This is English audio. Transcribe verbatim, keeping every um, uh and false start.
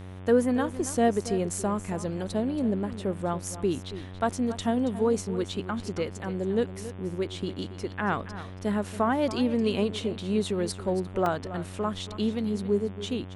There was enough acerbity and sarcasm not only in the matter of Ralph's speech, but in the tone of voice in which he uttered it and the looks with which he eked it out, to have fired even the ancient usurer's cold blood and flushed even his withered cheek.